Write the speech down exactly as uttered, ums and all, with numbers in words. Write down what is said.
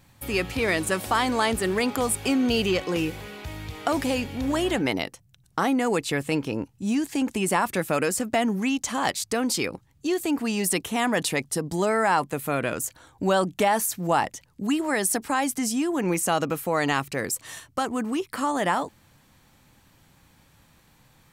the appearance of fine lines and wrinkles immediately. Okay, wait a minute. I know what you're thinking. You think these after photos have been retouched, don't you? You think we used a camera trick to blur out the photos. Well, guess what? We were as surprised as you when we saw the before and afters. But would we call it out